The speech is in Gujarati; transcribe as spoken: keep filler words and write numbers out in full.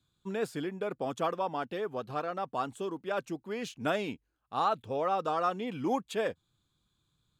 તમને સિલિન્ડર પહોંચાડવા માટે વધારાના પાંચસો રૂપિયા ચૂકવીશ નહીં. આ ધોળા દાડાની લૂંટ છે!